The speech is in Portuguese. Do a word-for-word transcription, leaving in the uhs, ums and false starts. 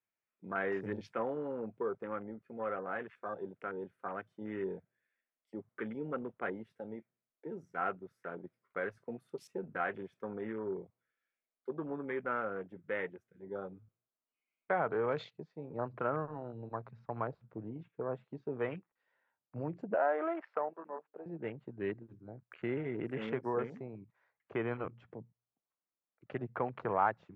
Mas eles Sim. estão, pô, eu tenho um amigo que mora lá, ele fala, ele tá, ele fala que, que o clima no país está meio pesado, sabe? Parece como sociedade, eles estão meio, todo mundo meio da, de bad, tá ligado? Cara, eu acho que assim, entrando numa questão mais política, eu acho que isso vem muito da eleição do novo presidente deles, né? Porque ele Sim, chegou sim. assim, querendo, tipo, aquele cão que late